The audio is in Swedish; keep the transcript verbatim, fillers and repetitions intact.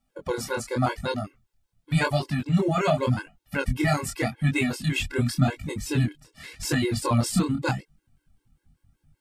på den svenska marknaden. Vi har valt ut några av de här för att granska hur deras ursprungsmärkning ser ut, säger Sara Sundberg.